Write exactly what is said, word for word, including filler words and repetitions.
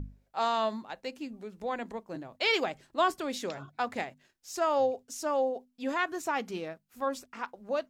Um, I think he was born in Brooklyn, though. Anyway, long story short. Okay, so so you have this idea. First, how, what